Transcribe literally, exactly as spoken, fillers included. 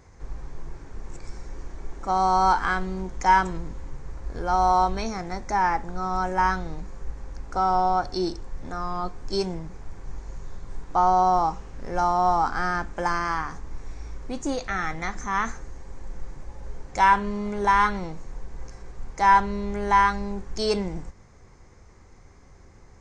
กออำกำลอไม่หันอากาศงอลังกออินอกินปอลออาปลาวิธีอ่านนะคะกำลังกำลังกิน